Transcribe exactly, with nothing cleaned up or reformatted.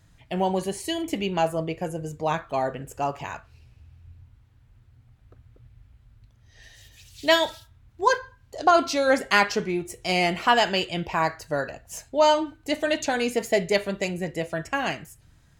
and one was assumed to be Muslim because of his black garb and skull cap. Now, what about jurors' attributes and how that may impact verdicts? Well, different attorneys have said different things at different times.